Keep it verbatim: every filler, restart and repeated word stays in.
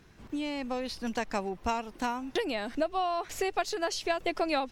Nie, bo jestem taka uparta. Że nie, no bo sobie patrzę na świat jako nie